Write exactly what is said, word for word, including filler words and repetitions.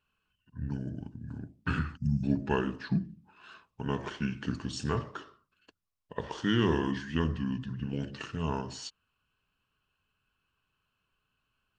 nos, nos, nos repas et tout. On a pris quelques snacks. Après, euh, je viens de, de lui montrer un